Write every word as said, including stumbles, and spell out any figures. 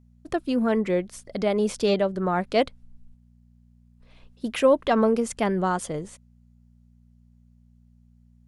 a few hundreds at any state of the market. He groped among his canvases.